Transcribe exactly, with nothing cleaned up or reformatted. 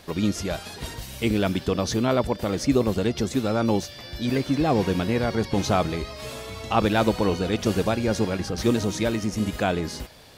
provincia. En el ámbito nacional ha fortalecido los derechos ciudadanos y legislado de manera responsable. Ha velado por los derechos de varias organizaciones sociales y sindicales.